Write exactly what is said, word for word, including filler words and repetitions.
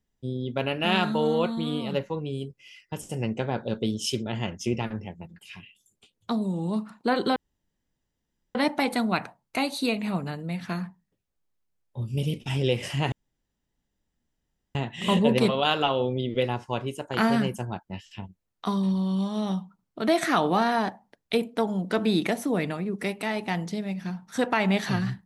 มีบานาอ่น่าโบ๊ทามีอะไรพวกนี้เพราะฉะนั้นก็แบบเออไปชิมอาหารชื่อดังแถวนั้นค่ะโอ้โหแล้วเราได้ไปจังหวัดใกล้เคียงแถวนั้นไหมคะโอ้ไม่ได้ไปเลยค่ะ อ๋อ ภูเก็ตแต่เพราะว่าเรามีเวลาพอที่จะไปอ่า แค่ในจังหวัดนะคะอ๋อได้ข่าวว่าไอ้ตรงกระบี่ก็สวยเนาะอยู่ใกล้ๆกันใช่ไหมคะเคยไปไหมคะ